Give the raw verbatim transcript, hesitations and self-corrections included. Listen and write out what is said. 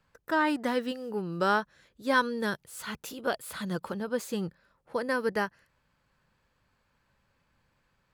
ꯁ꯭ꯀꯥꯏꯗꯥꯏꯚꯤꯡꯒꯨꯝꯕ ꯌꯥꯝꯅ ꯁꯥꯊꯤꯕ ꯁꯥꯟꯅ ꯈꯣꯠꯅꯕꯁꯤꯡ ꯍꯣꯠꯅꯕꯗ